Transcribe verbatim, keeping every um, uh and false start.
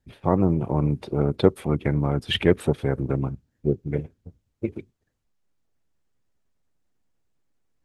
Pfannen und äh, Töpfe gerne mal sich gelb verfärben, wenn man wirken will.